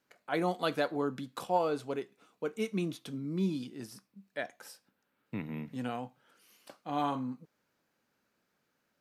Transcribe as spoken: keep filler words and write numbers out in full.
I don't like that word because what it what it means to me is X. Mm-hmm. You know? Um,